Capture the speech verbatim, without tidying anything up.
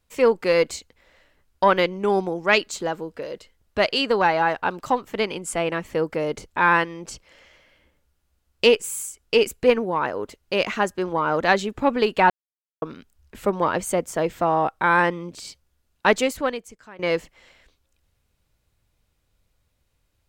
feel good on a normal Rach level good. But either way, I, I'm confident in saying I feel good. And it's it's been wild. It has been wild, as you probably gathered from, from what I've said so far. And I just wanted to kind of